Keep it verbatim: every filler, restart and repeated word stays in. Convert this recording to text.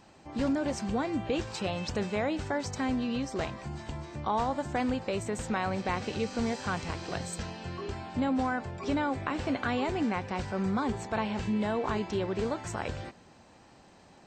You'll notice one big change the very first time you use Link. All the friendly faces smiling back at you from your contact list. No more, you know, I've been IMing that guy for months, but I have no idea what he looks like.